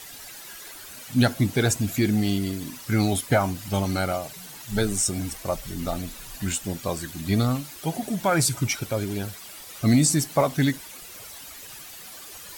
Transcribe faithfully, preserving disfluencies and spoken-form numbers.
някои интересни фирми, примерно успявам да намеря, без да са ни изпратили данни, включително тази година. Колко компании се включиха тази година? Ами ние са изпратили